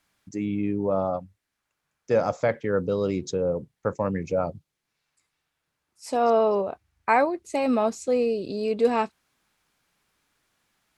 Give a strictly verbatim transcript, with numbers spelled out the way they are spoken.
do you uh, to affect your ability to perform your job? So I would say mostly you do have